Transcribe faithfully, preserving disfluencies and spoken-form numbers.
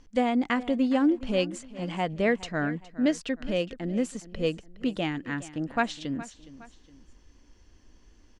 Then, after the young pigs had had their turn, Mister Pig and Missus Pig began asking questions.